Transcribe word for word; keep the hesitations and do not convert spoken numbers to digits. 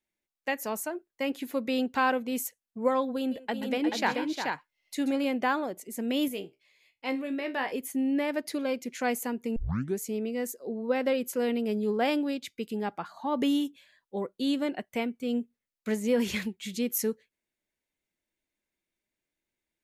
That's awesome. Thank you for being part of this whirlwind adventure. adventure. Two million downloads is amazing. And remember, it's never too late to try something new, amigos, whether it's learning a new language, picking up a hobby, or even attempting Brazilian Jiu-Jitsu.